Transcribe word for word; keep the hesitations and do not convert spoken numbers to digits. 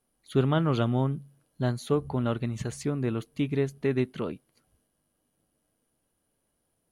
Su hermano Ramón lanzó con la organización de los Tigres de Detroit.